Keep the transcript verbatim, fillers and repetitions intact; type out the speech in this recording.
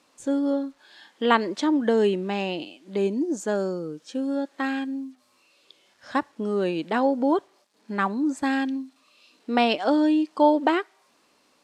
xưa, lặn trong đời mẹ đến giờ chưa tan. Khắp người đau buốt, nóng gian, mẹ ơi cô bác